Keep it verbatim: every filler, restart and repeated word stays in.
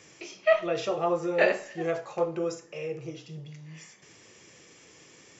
like shophouses, you have condos and H D Bs.